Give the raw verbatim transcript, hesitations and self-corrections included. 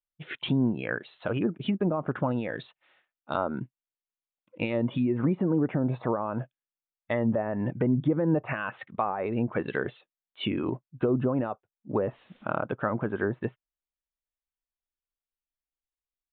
fifteen years. So he, he's been gone for twenty years. Um, and he has recently returned to Sauron and then been given the task by the Inquisitors to go join up with uh, the Crown Inquisitors, this